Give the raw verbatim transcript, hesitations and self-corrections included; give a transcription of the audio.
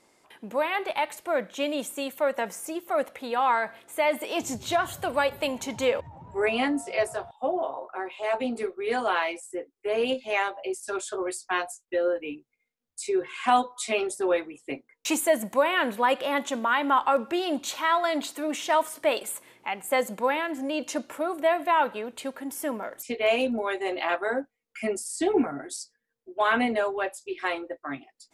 Brand expert Ginny Seaforth of Seaforth P R says it's just the right thing to do. Brands as a whole are having to realize that they have a social responsibility to help change the way we think. She says brands like Aunt Jemima are being challenged through shelf space and says brands need to prove their value to consumers. Today, more than ever, consumers want to know what's behind the brand.